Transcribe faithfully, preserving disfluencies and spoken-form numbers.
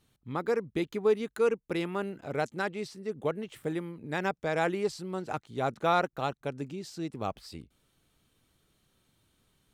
مگر بیٚکہِ ؤریہِ کٔر پریمن رتناجا سٕنٛدِ گۄڈٕنِچ فِلم نیناپیرالی یَس منٛز اکھ یادگار کارکردٕگی سۭتۍ واپسی۔